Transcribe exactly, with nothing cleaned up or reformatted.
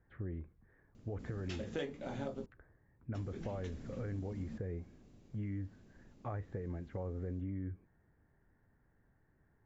Three, what a relief. I think I have a... Number five, own what you say. Use I statements rather than you.